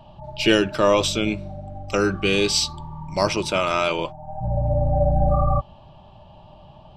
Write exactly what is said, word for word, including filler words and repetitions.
Jared Carlson, third base, Marshalltown, Iowa.